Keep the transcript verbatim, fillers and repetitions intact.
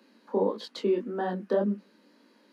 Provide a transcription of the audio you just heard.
port to mend them.